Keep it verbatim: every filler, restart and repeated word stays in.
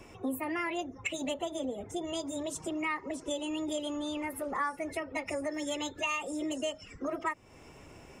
İnsanlar oraya kıybete geliyor. Kim ne giymiş, kim ne yapmış, gelinin gelinliği nasıl, altın çok takıldı mı, yemekler iyi miydi, grup